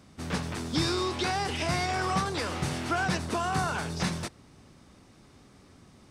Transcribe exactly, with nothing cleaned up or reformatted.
You get hair on your private parts.